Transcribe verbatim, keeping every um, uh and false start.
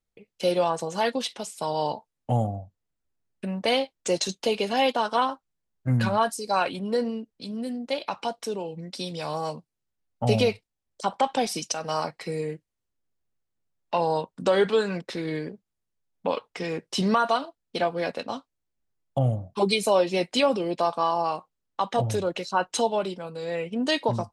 데려와서 살고 싶었어. 어, 근데 이제 주택에 살다가 음, 강아지가 있는, 있는데 아파트로 옮기면 어, 되게 답답할 수 있잖아. 그, 어, 넓은 그, 뭐, 그 뒷마당이라고 해야 되나? 어, 거기서 이제 뛰어놀다가 아파트로 어, 이렇게 갇혀버리면은 힘들 것 음.